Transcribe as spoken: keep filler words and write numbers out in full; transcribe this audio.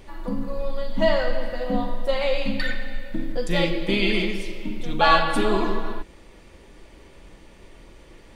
They won't take, take these two by two.